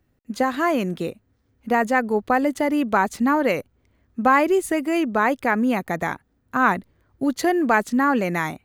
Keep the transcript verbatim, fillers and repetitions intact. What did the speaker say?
ᱡᱟᱦᱟᱸᱭᱮᱱ ᱜᱮ, ᱨᱟᱡᱟᱜᱳᱯᱟᱞᱟᱪᱟᱨᱤ ᱵᱟᱪᱷᱱᱟᱣ ᱨᱮ ᱵᱟᱹᱭᱨᱤ ᱥᱟᱹᱜᱟᱹᱭ ᱵᱟᱭ ᱠᱟᱹᱢᱤ ᱟᱠᱟᱫᱟ ᱟᱨ ᱩᱪᱷᱟᱹᱱ ᱵᱟᱪᱷᱱᱟᱣ ᱞᱮᱱᱟᱭ ᱾